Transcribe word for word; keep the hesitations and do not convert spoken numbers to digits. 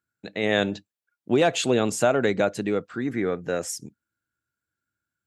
And we actually on Saturday got to do a preview of this.